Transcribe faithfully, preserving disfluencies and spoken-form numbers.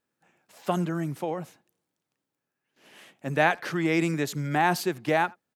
thundering forth. And that creating this massive gap